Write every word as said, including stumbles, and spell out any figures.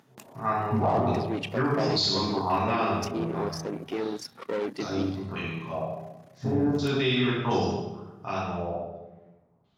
While he is reached by the body, he knows that gills crow defeat. その地で言うと、あの